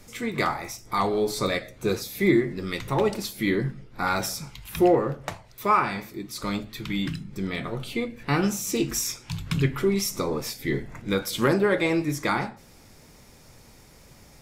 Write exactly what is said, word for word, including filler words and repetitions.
three guys. I will select the sphere, the metallic sphere, as four. five, it's going to be the metal cube, and six, the crystal sphere. Let's render again this guy.